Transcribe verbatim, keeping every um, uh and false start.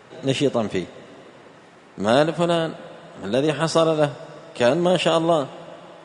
نشيطا فيه. مال فلان الذي حصل له كان ما شاء الله